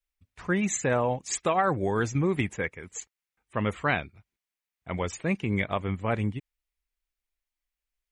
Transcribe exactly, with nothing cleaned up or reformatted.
pre-sale Star Wars movie tickets from a friend and was thinking of inviting you.